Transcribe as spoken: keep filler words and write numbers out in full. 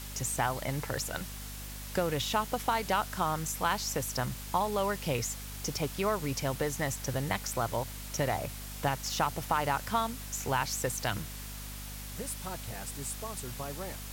to sell in person. Go to shopify.com slash system, all lowercase, to take your retail business to the next level today. That's shopify.com slash system. This podcast is sponsored by Ramp.